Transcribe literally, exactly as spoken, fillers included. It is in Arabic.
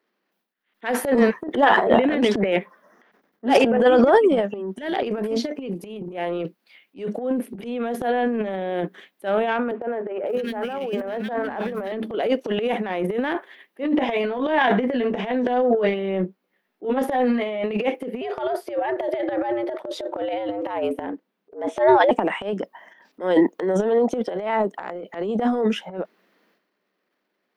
حاسة إن لا كلنا لا مش نرتاح. لا مش يبقى في للدرجة دي شكل يا جديد، بنتي. لا لا يبقى في ليه؟ شكل جديد يعني، يكون في مثلا آه، ثانوية عامة سنة زي أي سنة، وإن مثلا قبل ما ندخل أي كلية إحنا عايزينها في امتحان، والله عديت الامتحان ده و... ومثلا نجحت فيه، خلاص يبقى أنت تقدر بقى إن أنت تخش الكلية اللي أنت عايزها. بس انا هقولك على حاجة، ما هو النظام اللي انتي بتقوليه عليه ده هو مش هيبقى